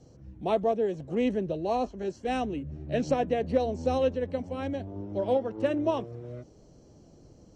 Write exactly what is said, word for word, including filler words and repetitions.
My brother is grieving the loss of his family inside that jail in solitary confinement for over ten months.